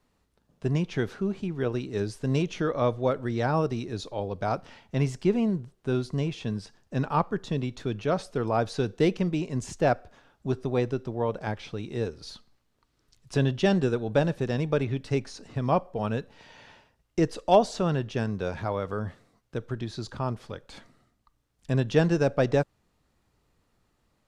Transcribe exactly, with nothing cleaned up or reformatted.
the nature of who he really is, the nature of what reality is all about, and he's giving those nations an opportunity to adjust their lives so that they can be in step with the way that the world actually is. It's an agenda that will benefit anybody who takes him up on it. It's also an agenda, however, that produces conflict. An agenda that by definition